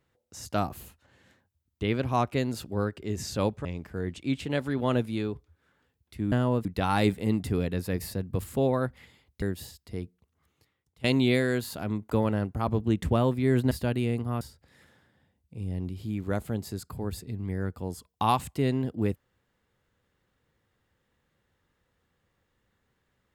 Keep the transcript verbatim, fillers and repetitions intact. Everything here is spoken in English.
stuff. David Hawkins' work is so I encourage each and every one of you to now dive into it. As I've said before, there's take ten years. I'm going on probably twelve years now studying Hawkins, and he references Course in Miracles often with